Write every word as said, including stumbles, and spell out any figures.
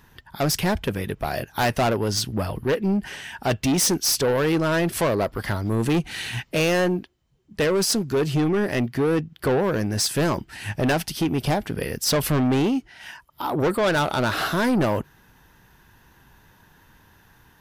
I was captivated by it. I thought it was well written, a decent storyline for a Leprechaun movie, and there was some good humor and good gore in this film, enough to keep me captivated. So for me, uh, we're going out on a high note.